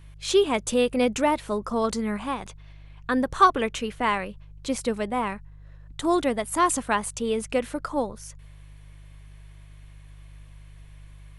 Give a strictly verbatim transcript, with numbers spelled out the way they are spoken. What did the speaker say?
She had taken a dreadful cold in her head, and the poplar tree fairy, just over there, told her that sassafras tea is good for colds.